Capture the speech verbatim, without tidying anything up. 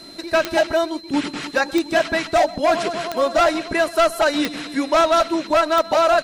Fica quebrando tudo, já que quer peitar o bonde, manda a imprensa sair, filma lá do Guanabara.